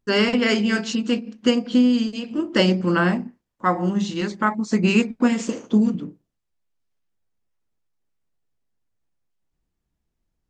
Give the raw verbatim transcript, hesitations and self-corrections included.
Sei, e aí eu tinha, tem, tem que ir com o tempo, né? Com alguns dias para conseguir conhecer tudo.